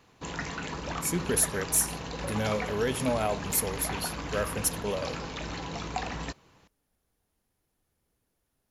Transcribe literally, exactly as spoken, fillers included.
Superscripts denote original album sources referenced below.